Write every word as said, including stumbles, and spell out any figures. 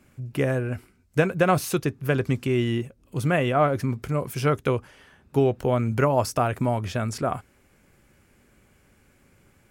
den, den har suttit väldigt mycket i hos mig. Jag har liksom försökt att gå på en bra, stark magkänsla.